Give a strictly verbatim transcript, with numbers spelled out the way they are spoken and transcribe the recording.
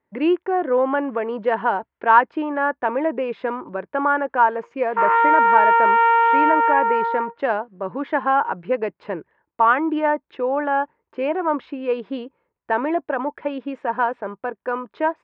Greek Roman वणिजः प्राचीन तमिळदेशं, वर्तमानकालस्य दक्षिणभारतं, श्रीलङ्कादेशं च बहुशः अभ्यगच्छन्। पाण्ड्य चोल चेरवंशीयैः तमिळप्रमुखैः सह सम्पर्कं च